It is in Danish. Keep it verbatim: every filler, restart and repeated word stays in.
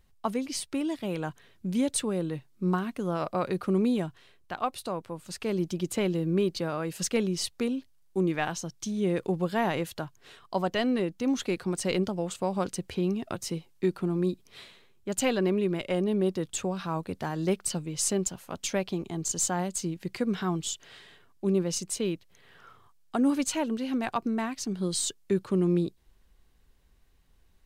og hvilke spilleregler, virtuelle markeder og økonomier, der opstår på forskellige digitale medier og i forskellige spiluniverser, de øh, opererer efter, og hvordan øh, det måske kommer til at ændre vores forhold til penge og til økonomi. Jeg taler nemlig med Anne Mette Thorhauge, der er lektor ved Center for Tracking and Society ved Københavns Universitet. Og nu har vi talt om det her med opmærksomhedsøkonomi.